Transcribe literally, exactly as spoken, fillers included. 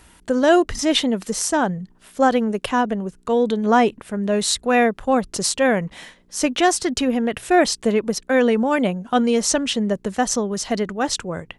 The low position of the sun, flooding the cabin with golden light from those square ports astern, suggested to him at first that it was early morning, on the assumption that the vessel was headed westward.